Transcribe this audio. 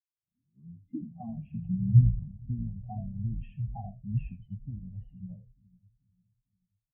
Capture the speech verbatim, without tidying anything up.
健康是指奴隶主自愿将奴隶释放以使其自由的行为。